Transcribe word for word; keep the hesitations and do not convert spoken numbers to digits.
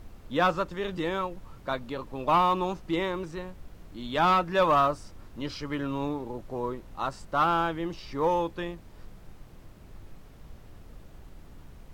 Я затвердел, как Геркуланум в Пемзе, и я для вас не шевельну рукой. Оставим счеты.